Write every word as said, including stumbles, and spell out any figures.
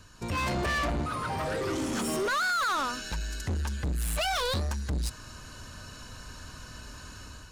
Small.